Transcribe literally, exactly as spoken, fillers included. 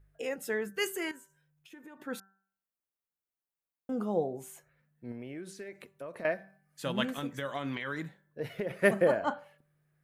answers. This is Trivial Pursuit goals. Music. Okay. So like un- they're unmarried? Yeah.